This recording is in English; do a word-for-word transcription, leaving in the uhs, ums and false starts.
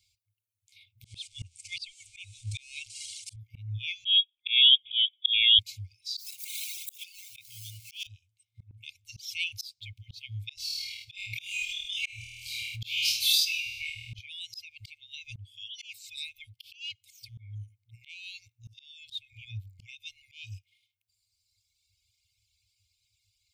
First one, Tracy would be who God and you trust. We all need, not the saints to preserve us, but God. John seventeen eleven, Holy Father, keep through your name those whom you have given me.